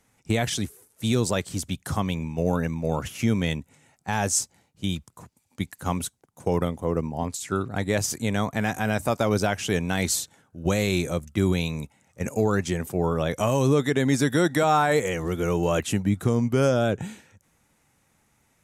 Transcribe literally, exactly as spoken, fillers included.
he actually feels like he's becoming more and more human as he becomes quote unquote a monster, I guess, you know, and I, and I thought that was actually a nice way of doing an origin for like, oh, look at him, he's a good guy and we're going to watch him become bad.